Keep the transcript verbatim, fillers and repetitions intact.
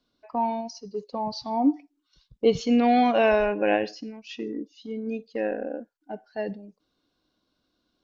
vacances et de temps ensemble. Et sinon, euh, voilà, sinon je suis fille unique euh, après, donc.